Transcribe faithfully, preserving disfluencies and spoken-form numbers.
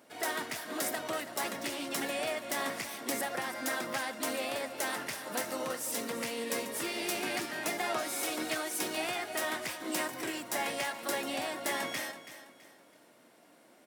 Мы с тобой покинем лето, без обратного билета. В эту осень мы летим. Это осень, осень, это неоткрытая планета.